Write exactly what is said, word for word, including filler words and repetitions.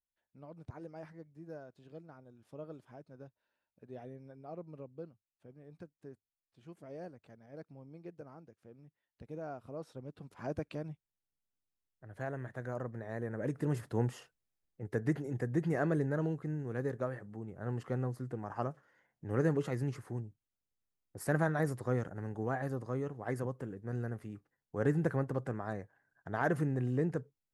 نقعد نتعلم اي حاجه جديده تشغلنا عن الفراغ اللي في حياتنا ده. يعني ن- نقرب من ربنا، فاهمني؟ انت ت- تشوف عيالك، يعني عيالك مهمين جدا عندك، فاهمني؟ انت كده خلاص رميتهم في حياتك يعني. انا فعلا محتاج اقرب من عيالي، انا بقالي كتير ما شفتهمش. انت اديتني انت اديتني امل ان انا ممكن ولادي يرجعوا يحبوني. انا المشكله ان انا وصلت لمرحله ان ولادي ما بقوش عايزين يشوفوني. بس انا فعلا عايز اتغير، انا من جوايا عايز اتغير وعايز ابطل الادمان اللي انا فيه. ويا ريت انت كمان تبطل معايا. انا عارف ان اللي انت